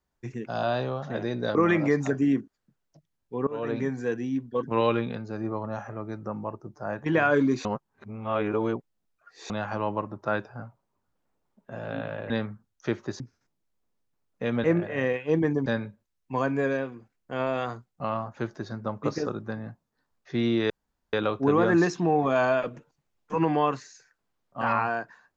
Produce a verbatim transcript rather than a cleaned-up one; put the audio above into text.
ايوه اديب ده رولينج ان ذا ديب ورولينج ان ذا ديب برضه رولينج ان ذا ديب اغنيه حلوه جدا برضه بتاعتها بيلي ايليش اغنيه حلوه برضه بتاعتها ام خمسين ام ام مغني راب اه اه خمسين سنت ده مكسر الدنيا. في لو والواد اللي اسمه برونو مارس بتاع